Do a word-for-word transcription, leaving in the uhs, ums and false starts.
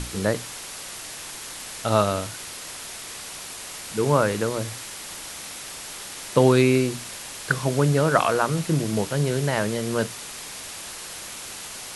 Đấy. Ờ. Đúng rồi, đúng rồi. Tôi tôi không có nhớ rõ lắm cái mùa một nó như thế nào nha, nhưng mà